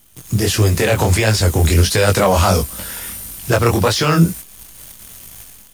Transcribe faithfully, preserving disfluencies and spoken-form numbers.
de su entera confianza, con quien usted ha trabajado. La preocupación